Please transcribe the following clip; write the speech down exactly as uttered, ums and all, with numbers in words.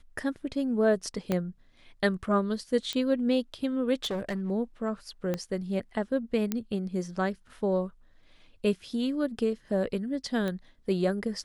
comforting words to him, and promised that she would make him richer and more prosperous than he had ever been in his life before, if he would give her in return the youngest